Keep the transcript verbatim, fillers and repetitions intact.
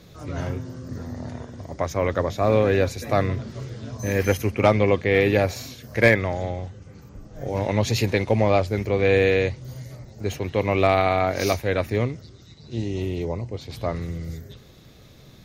Al final ha pasado lo que ha pasado, ellas están eh, reestructurando lo que ellas creen o, o, o no se sienten cómodas dentro de, de su entorno en la, en la federación y bueno, pues están